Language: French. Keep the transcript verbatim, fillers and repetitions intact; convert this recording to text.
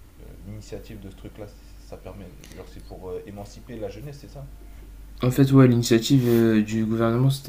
l'initiative de ce truc-là, ça permet, genre c'est pour euh, émanciper la jeunesse, c'est ça? En fait, ouais, l'initiative euh, du gouvernement, c'était